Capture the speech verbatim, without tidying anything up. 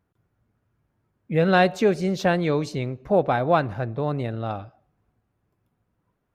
原来旧金山游行破百万很多年了。